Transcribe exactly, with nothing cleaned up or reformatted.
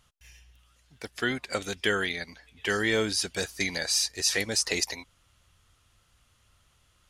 The fruit of the durian, "Durio zibethinus", is famous tasting.